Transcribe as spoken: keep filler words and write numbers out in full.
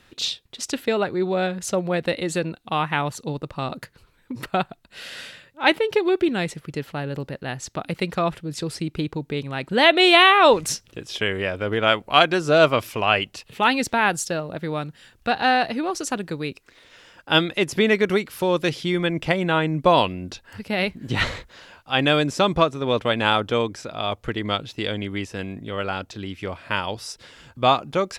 just to feel like we were somewhere that isn't our house or the park. But I think it would be nice if we did fly a little bit less, but I think afterwards you'll see people being like, let me out! It's true, yeah. They'll be like, I deserve a flight. Flying is bad still, everyone. But uh, who else has had a good week? Um, it's been a good week for the human-canine bond. Okay. Yeah. I know in some parts of the world right now, dogs are pretty much the only reason you're allowed to leave your house. But dogs